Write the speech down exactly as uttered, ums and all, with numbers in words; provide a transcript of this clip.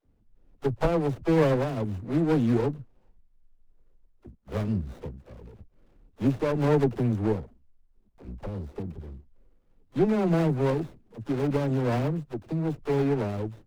If I will spare our lives, we will yield. Guns, said Carlo. You shall know the king's will. And Paul said to him, You know my voice. If you lay down your arms, the king will spare your lives.